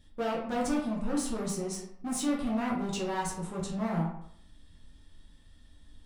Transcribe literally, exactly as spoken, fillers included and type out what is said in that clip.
Well, by taking post horses, Monsieur cannot reach Arras before tomorrow.